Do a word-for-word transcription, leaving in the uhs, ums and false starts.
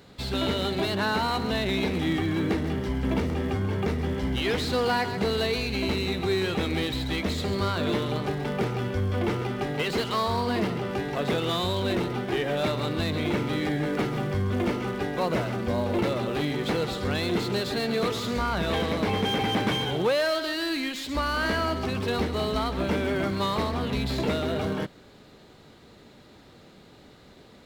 Submit, I'll name you. You're so like the lady with a mystic smile. Is it only cause you're lonely they haven't named you? For that Mona Lisa strangeness in your smile. Well, do you smile to tempt the lover, Mona Lisa?